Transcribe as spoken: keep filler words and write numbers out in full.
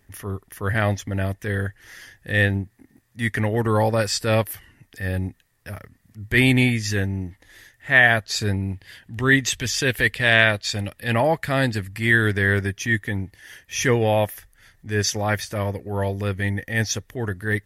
for, for houndsmen out there. And you can order all that stuff, and uh, beanies and hats and breed-specific hats and, and all kinds of gear there that you can show off this lifestyle that we're all living and support a great